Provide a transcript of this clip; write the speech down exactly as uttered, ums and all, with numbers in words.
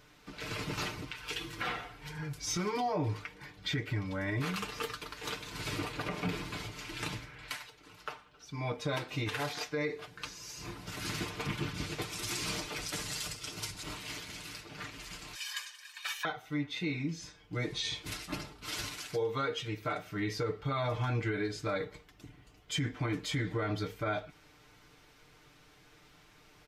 Some more chicken wings. Some more turkey hash sticks. Fat-free cheese, which, well, virtually fat-free, so per one hundred it's like two point two grams of fat.